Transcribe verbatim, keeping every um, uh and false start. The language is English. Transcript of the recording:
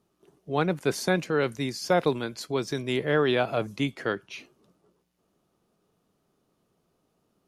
One of the centre of these settlements was in the area of Diekirch.